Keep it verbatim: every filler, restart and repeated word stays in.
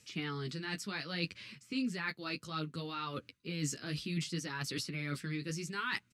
challenge. And that's why, like, seeing Zach Whitecloud go out is a huge disaster scenario for me because he's not